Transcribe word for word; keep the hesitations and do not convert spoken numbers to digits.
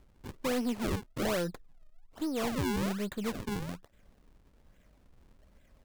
where he had fled, he wasn't able to defeat it.